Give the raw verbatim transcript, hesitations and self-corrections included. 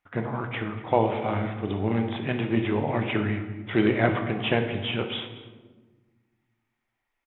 An archer qualified for the women's individual archery through the African Championships.